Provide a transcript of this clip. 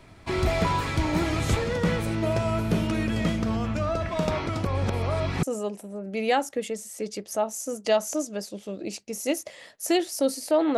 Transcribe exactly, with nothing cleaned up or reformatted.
Sızıltılı bir yaz köşesi seçip sassız, cazsız ve susuz, içkisiz, sırf sosisonla